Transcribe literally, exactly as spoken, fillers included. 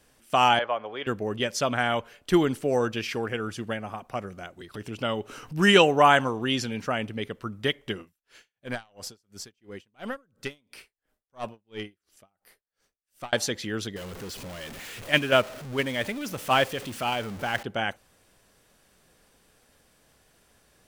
five on the leaderboard, yet somehow two and four are just short hitters who ran a hot putter that week. Like, there's no real rhyme or reason in trying to make a predictive analysis of the situation. I remember Dink probably fuck five, six years ago at this point ended up winning, I think it was the five fifty-five and back-to-back